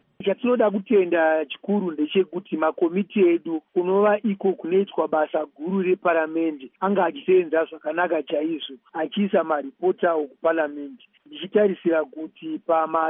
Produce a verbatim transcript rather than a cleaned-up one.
Chatinoda kutenda chikuru ndechekuti makomiti edu kunova iko kunoitwa basa guru reparamende anga achisenza zvakanaka chaizvo achiisa maripoti awo kuparamende. Ndichitarisira kuti pama